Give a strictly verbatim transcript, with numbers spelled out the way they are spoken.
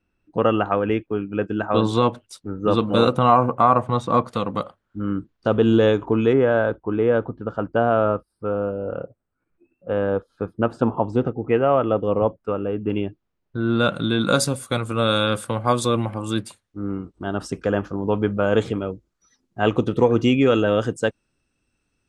القرى اللي حواليك والبلاد اللي حواليك. بالظبط بالظبط، بالظبط اه. بدأت أنا أعرف أعرف ناس أكتر بقى. مم. طب الكلية الكلية كنت دخلتها في آه، في في نفس محافظتك وكده، ولا اتغربت، ولا ايه الدنيا؟ لا للأسف كان في في محافظة غير محافظتي. امم مع نفس الكلام، في الموضوع بيبقى رخم قوي. هل كنت بتروح وتيجي، ولا واخد سكن؟